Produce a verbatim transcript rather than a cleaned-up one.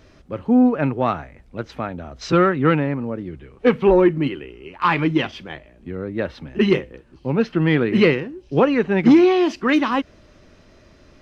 But who and why? Let's find out. Sir, your name and what do you do? Uh, Floyd Mealy. I'm a yes man. You're a yes man? Yes. Well, Mister Mealy. Yes? What do you think of... Yes, great idea.